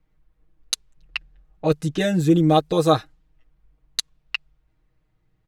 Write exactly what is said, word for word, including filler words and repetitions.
Otiken zuni mato sa